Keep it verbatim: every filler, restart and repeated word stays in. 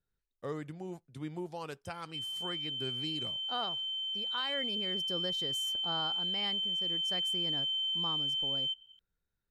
Or do, move, do we move on to Tommy friggin' DeVito? Oh, the irony here is delicious. Uh, a man considered sexy and a mama's boy.